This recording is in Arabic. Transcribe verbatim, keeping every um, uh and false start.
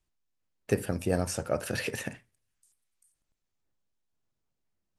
تفهم فيها نفسك اكتر كده.